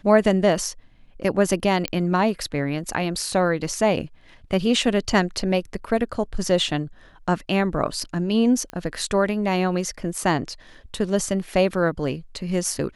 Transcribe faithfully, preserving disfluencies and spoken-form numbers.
More than this, it was again, in my experience, I am sorry to say, that he should attempt to make the critical position of Ambrose a means of extorting Naomi's consent to listen favorably to his suit.